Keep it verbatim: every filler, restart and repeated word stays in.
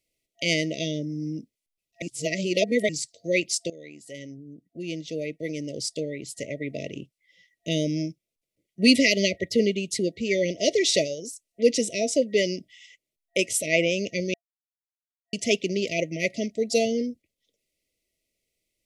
And um, Zahid, I'll be writing great stories, and we enjoy bringing those stories to everybody. Um, we've had an opportunity to appear on other shows, which has also been exciting. I mean, it's taken me out of my comfort zone.